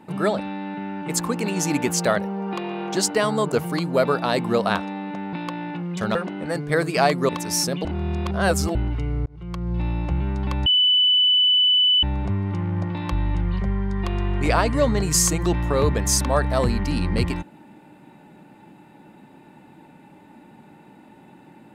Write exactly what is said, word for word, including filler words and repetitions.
Grilling. It's quick and easy to get started. Just download the free Weber iGrill app. Turn on and then pair the iGrill. It's as simple as a The iGrill Mini's single probe and smart L E D make it